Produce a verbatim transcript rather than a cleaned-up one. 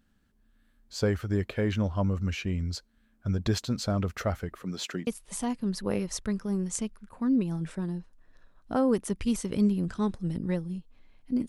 save for the occasional hum of machines and the distant sound of traffic from the street. It's the Sackham's way of sprinkling the sacred cornmeal in front of. Oh, it's a piece of Indian compliment, really, and it